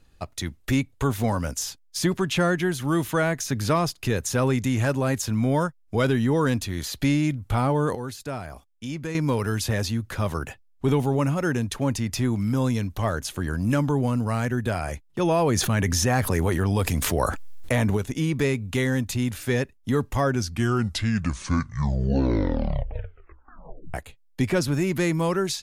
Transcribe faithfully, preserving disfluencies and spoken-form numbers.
up to peak performance. Superchargers, roof racks, exhaust kits, L E D headlights, and more. Whether you're into speed, power, or style, eBay Motors has you covered. With over one hundred twenty-two million parts for your number one ride or die, you'll always find exactly what you're looking for. And with eBay Guaranteed Fit, your part is guaranteed to fit your wall. Because with eBay Motors,